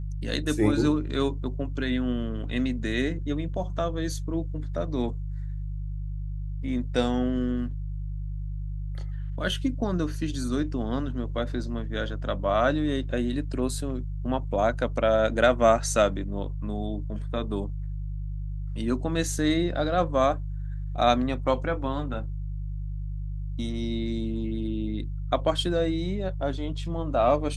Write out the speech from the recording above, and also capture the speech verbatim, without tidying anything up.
E aí depois Sim. eu, eu, eu comprei um M D e eu importava isso para o computador. Então, eu acho que quando eu fiz dezoito anos, meu pai fez uma viagem a trabalho e aí aí ele trouxe uma placa para gravar, sabe, no, no computador. E eu comecei a gravar a minha própria banda. E a partir daí a a gente mandava